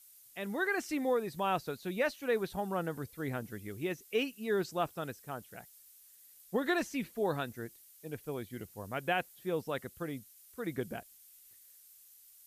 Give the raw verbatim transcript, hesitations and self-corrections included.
And we're going to see more of these milestones. So yesterday was home run number three hundred, Hugh. He has eight years left on his contract. We're going to see four hundred in a Phillies uniform. That feels like a pretty, pretty good bet.